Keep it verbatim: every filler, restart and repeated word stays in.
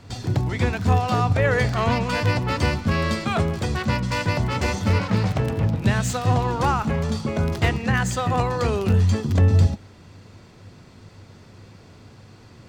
We're gonna call our very own Nassau Rock and Nassau Road.